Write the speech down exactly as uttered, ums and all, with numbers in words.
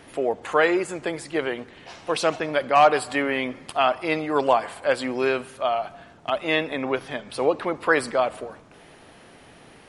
for praise and thanksgiving for something that God is doing uh, in your life as you live uh, uh, in and with Him. So what can we praise God for?